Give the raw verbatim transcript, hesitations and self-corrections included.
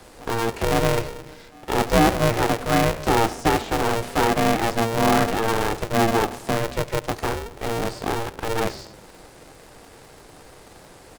uh, committee. Uh, Daphne had a great uh, session on Friday as a board, and I think we had thirty people come. It was uh, a nice